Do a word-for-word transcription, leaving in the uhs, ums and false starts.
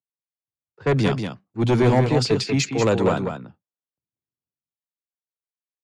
Très bien. Vous devez remplir cette fiche pour la douane.